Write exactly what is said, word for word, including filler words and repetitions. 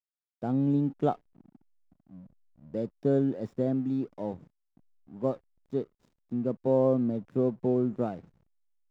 Tanglin Club, Bethel Assembly of God Church, Singapore Metropole Drive